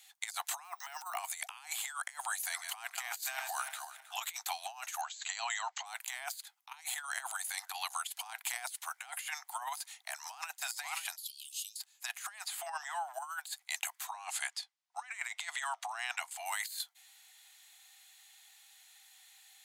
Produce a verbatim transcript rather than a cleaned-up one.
is a proud member of the I Hear Everything Podcast Network. Looking to launch or scale your podcast? I Hear Everything delivers podcast production, growth, and monetization solutions that transform your words into profit. Ready to give your brand a voice?